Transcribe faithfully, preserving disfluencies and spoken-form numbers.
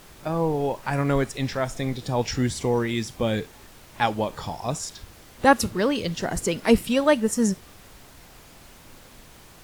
Oh, I don't know. It's interesting to tell true stories, but at what cost? That's really interesting. I feel like this is